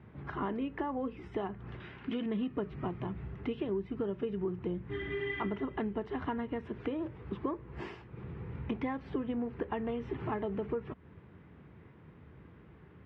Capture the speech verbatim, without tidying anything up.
खाने का वो हिस्सा जो नहीं पच पाता, ठीक है, उसी को रफेज बोलते हैं। अब मतलब अनपचा खाना कह सकते हैं उसको। It helps to remove the undigested part of the food